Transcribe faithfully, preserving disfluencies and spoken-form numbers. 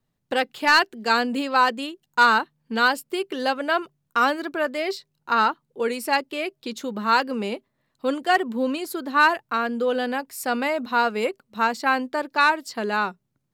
प्रख्यात गान्धीवादी आ नास्तिक लवनम आन्ध्र प्रदेश आ ओडिशा के किछु भागमे हुनकर भूमि सुधार आन्दोलनक समय भावेक भाषान्तरकार छलाह।